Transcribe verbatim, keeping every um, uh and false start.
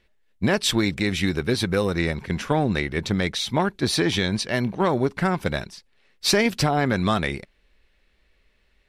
NetSuite gives you the visibility and control needed to make smart decisions and grow with confidence. Save time and money